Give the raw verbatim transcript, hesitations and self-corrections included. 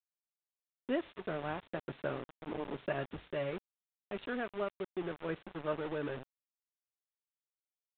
This is our last episode, I'm a little sad to say. I sure have loved listening to the voices of other women.